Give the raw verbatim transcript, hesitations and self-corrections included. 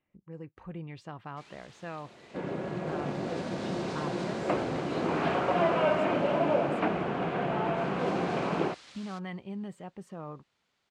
really putting yourself out there. So um, you know, and then in this episode,